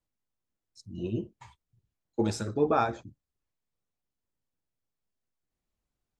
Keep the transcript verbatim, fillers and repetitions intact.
Sim, começando por baixo.